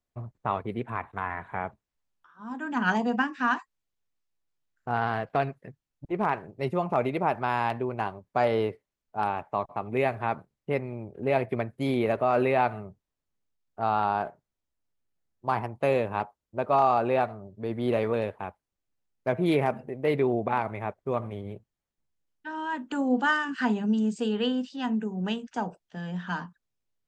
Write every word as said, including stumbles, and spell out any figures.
เสาร์อาทิตย์ที่ผ่านมาครับอ๋อดูหนังอะไรไปบ้างคะอ่าตอนที่ผ่านในช่วงเสาร์อาทิตย์ที่ผ่านมาดูหนังไปอ่าสองสามเรื่องครับเช่นเรื่องจูมันจี้แล้วก็เรื่องอ่า มาย ฮันเตอร์ ครับแล้วก็เรื่อง เบบี้ ไดรเวอร์ ครับแล้วพี่ครับได้ดูบ้างไหมครับช่วงนี้ก็ดูบ้างค่ะยังมีซีรีส์ที่ยังดูไม่จบเลยค่ะ